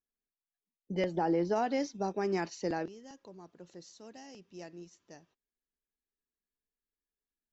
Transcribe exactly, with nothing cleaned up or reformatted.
Des d'aleshores va guanyar-se la vida com a professora i pianista.